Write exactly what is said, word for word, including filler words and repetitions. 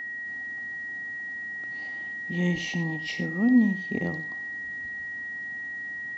я еще ничего не ел